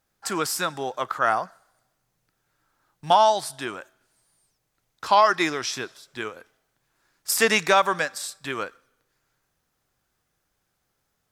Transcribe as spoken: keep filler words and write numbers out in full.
to assemble a crowd. Malls do it. Car dealerships do it. City governments do it.